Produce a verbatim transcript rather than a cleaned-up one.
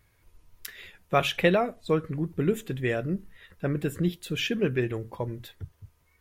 Waschkeller sollten gut belüftet werden, damit es nicht zur Schimmelbildung kommt.